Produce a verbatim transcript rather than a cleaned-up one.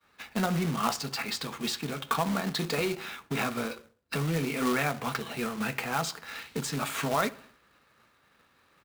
And I'm the master taster of whiskey dot com, and today we have a, a really a rare bottle here on my cask. It's a Laphroaig